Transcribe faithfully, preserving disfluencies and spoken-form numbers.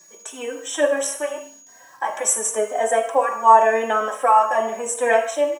"But you, Sugar Sweet?" I persisted as I poured water in on the frog under his direction.